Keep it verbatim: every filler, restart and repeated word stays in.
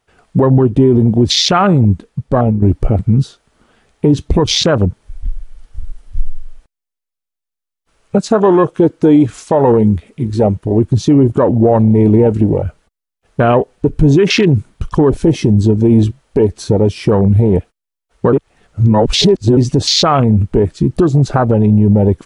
when we're dealing with signed binary patterns is plus seven. Let's have a look at the following example. We can see we've got one nearly everywhere. Now, the position coefficients of these bits are as shown here, where most is the sign bit. It doesn't have any numeric